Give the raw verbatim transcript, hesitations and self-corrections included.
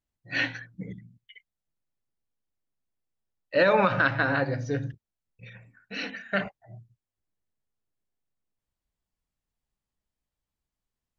É uma área. Acertou.